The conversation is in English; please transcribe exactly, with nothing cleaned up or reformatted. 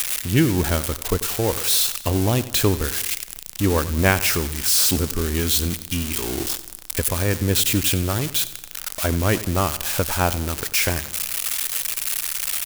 You have a quick horse, a light tilter. You are naturally slippery as an eel. If I had missed you tonight, I might not have had another chance.